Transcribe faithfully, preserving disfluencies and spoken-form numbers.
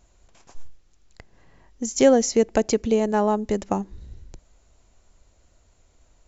сделай свет потеплее на лампе два